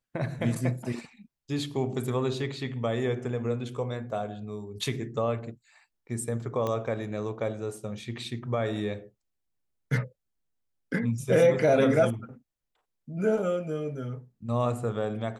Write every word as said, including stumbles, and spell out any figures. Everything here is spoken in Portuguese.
Sim, sim. Desculpa, você falou Chique Chique Bahia, eu tô lembrando dos comentários no TikTok, que sempre coloca ali, né, localização Chique Chique Bahia. Não sei se É, você cara, é já viu. engraçado. Não, não, não. Nossa, velho, minha